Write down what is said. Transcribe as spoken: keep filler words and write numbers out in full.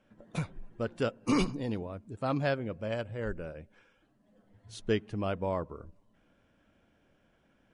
But uh, anyway, if I'm having a bad hair day, speak to my barber.